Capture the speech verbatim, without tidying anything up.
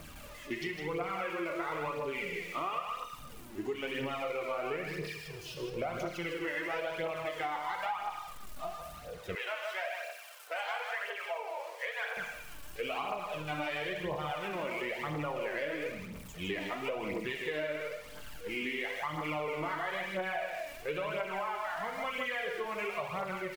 يجيب غلام يقول لك تعال وضيني ها يقول للإمام الرضا لا تشرك بعبادة ربك أحدا بنفسك فأرجع للموت هنا الأرض إنما يرثها منه اللي حمله العلم اللي حمله الفكر اللي حمله المعرفة هذول الواقع هم اللي يرثون الأرض